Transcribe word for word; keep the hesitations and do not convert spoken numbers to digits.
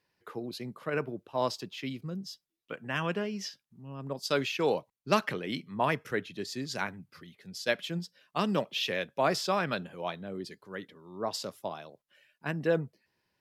incredible past achievements, but nowadays, well, I'm not so sure. Luckily, my prejudices and preconceptions are not shared by Simon, who I know is a great Russophile. And um,